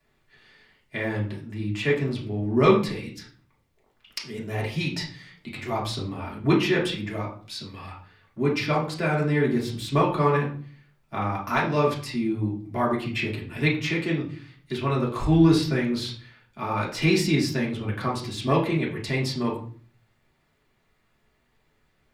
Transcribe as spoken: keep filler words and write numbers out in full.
And the chickens will rotate in that heat. You can drop some uh, wood chips, you can drop some uh, wood chunks down in there to get some smoke on it. Uh, I love to barbecue chicken. I think chicken is one of the coolest things, uh, tastiest things when it comes to smoking. It retains smoke